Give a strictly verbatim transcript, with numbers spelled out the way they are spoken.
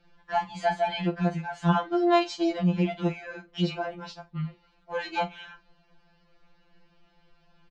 がんに刺される数がさんぶんのいち程度に減るという記事がありました。うん、これで